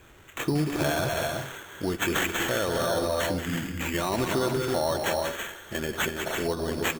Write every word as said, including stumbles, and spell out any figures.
toolpath, which is parallel to the geometry of the part and its coordinates.